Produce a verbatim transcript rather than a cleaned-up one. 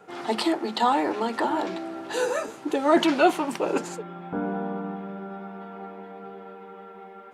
I can't retire, my God. There aren't enough of us.